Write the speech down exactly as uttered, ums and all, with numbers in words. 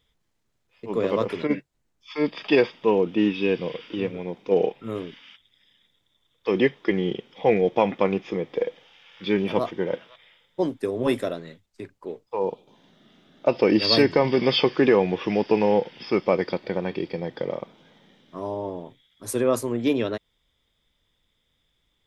結構やばくない？スーツケースと ディージェー の入れ物と、うん。とリュックに本をパンパンに詰めてじゅうにさつぐらい。本って重いからね、結構。そう。あと1週やばいんだよ。間分の食料も麓のスーパーで買っていかなきゃいけないから、ああ。それはその家にはない。